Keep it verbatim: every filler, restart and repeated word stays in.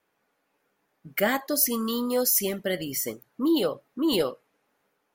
Gatos y niños siempre dicen: "Mío, mío".